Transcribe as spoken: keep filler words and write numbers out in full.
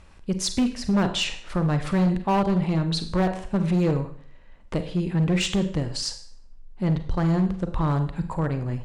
It speaks much for my friend Aldenham's breadth of view that he understood this and planned the pond accordingly.